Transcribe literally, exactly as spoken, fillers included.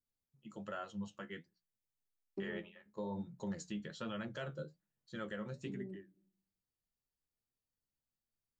y comprabas unos paquetes que Ujú. venían con, con stickers. O sea, no eran cartas, sino que era un sticker Mm. que